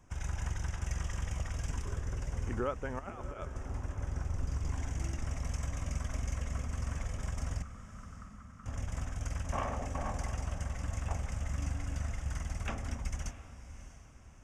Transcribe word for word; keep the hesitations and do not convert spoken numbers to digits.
You drew that thing right off that.